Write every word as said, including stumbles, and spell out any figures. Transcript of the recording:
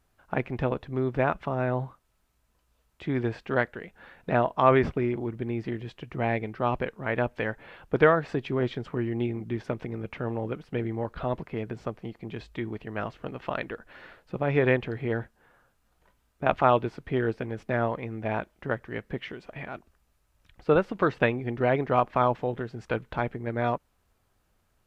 I can tell it to move that file to this directory. Now, obviously, it would have been easier just to drag and drop it right up there, but there are situations where you're needing to do something in the terminal that's maybe more complicated than something you can just do with your mouse from the Finder. So if I hit enter here, that file disappears and is now in that directory of pictures I had. So that's the first thing. You can drag and drop file folders instead of typing them out.